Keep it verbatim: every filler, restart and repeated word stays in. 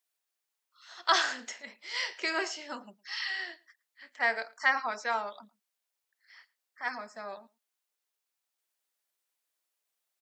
啊，对，Q Q 炫舞，太个太好笑了，太好笑了。